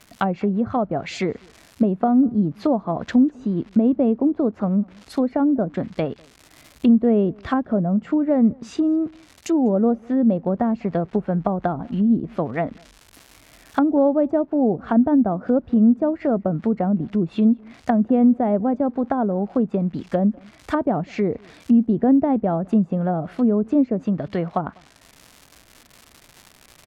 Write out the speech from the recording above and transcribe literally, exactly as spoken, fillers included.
二十一号表示，美方已做好重启美北工作层磋商的准备，并对他可能出任新驻俄罗斯美国大使的部分报道予以否认。韩国外交部韩半岛和平交涉本部长李柱勋当天在外交部大楼会见比根，他表示与比根代表进行了富有建设性的对话。